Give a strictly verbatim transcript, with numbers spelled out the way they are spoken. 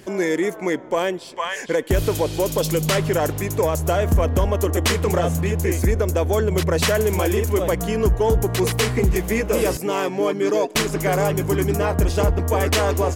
Рифмы, панч. Ракета вот-вот пошлет нахер орбиту, оставив от дома только битум разбитый. С видом довольным и прощальной молитвы покину колбу пустых индивидов. Я знаю, мой мирок не за горами, в иллюминатор жадно поедаю глаза.